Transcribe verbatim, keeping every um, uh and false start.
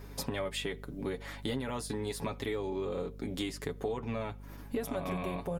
Меня вообще как бы... Я ни разу не смотрел гейское порно. Я смотрю а, гей-порно.